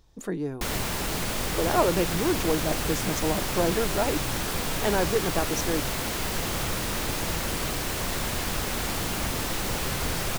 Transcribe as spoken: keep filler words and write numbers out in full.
for you. Well, that ought to make your joy about Christmas a lot brighter, right? And I've written about this very